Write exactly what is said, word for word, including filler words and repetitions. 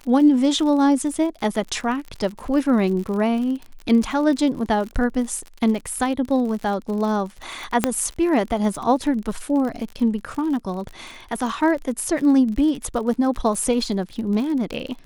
One visualizes it as a tract of quivering gray, intelligent without purpose, and excitable without love, as a spirit that has altered before it can be chronicled, as a heart that certainly beats but with no pulsation of humanity.